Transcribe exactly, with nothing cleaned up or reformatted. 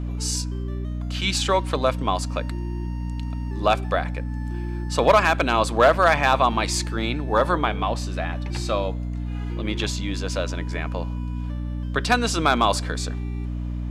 keystroke for left mouse click, left bracket. So what'll happen now is wherever I have on my screen, wherever my mouse is at, so let me just use this as an example. Pretend this is my mouse cursor.